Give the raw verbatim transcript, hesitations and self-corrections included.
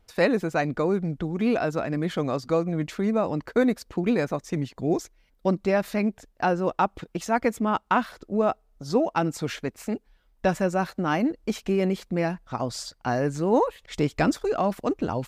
Fell. Es ist ein Golden Doodle, also eine Mischung aus Golden Retriever und Königspudel. Der ist auch ziemlich groß. Und der fängt also ab, ich sage jetzt mal, acht Uhr so an zu schwitzen, dass er sagt, nein, ich gehe nicht mehr raus. Also stehe ich ganz früh auf und laufe.